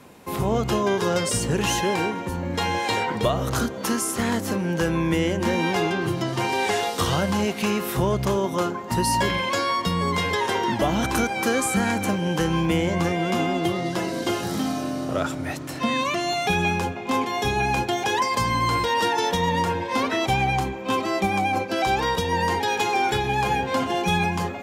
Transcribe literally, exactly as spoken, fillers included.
Фотоға сүрші бақытты сәтімді менің, қанекей фотоға түсір бақытты сәтімді менің. Рахмет.